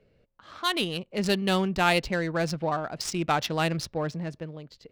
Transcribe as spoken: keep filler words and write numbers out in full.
honey is a known dietary reservoir of C. botulinum spores and has been linked to